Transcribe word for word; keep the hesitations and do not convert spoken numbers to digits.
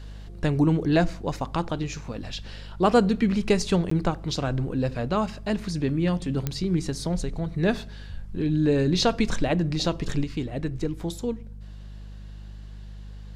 تنقولوا مؤلف وفقط غادي نشوفوا علاش. لا دات دو بوبليكاسيون امتى تنشر هذا المؤلف هذا في ألف وسبعمية وتسعة وخمسين ألف وسبعمية وتسعة وخمسين لي شابيتر العدد لي شابيتر اللي فيه العدد ديال الفصول